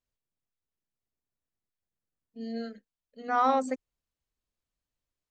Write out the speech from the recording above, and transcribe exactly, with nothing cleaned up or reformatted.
Hum, Nossa,